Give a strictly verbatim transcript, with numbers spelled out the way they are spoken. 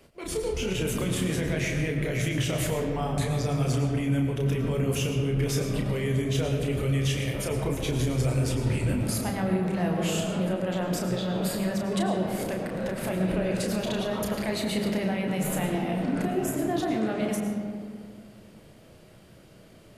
Bardzo dobrze, że w końcu jest jakaś, jakaś większa forma związana z Lublinem, bo do tej pory owszem były piosenki pojedyncze, ale niekoniecznie całkowicie związane z Lublinem. Wspaniały jubileusz. Nie wyobrażałam sobie, że po prostu nie wezmę udziału w tak, tak fajnym projekcie, zwłaszcza, że spotkaliśmy się tutaj na jednej scenie. To jest wydarzeniem dla mnie.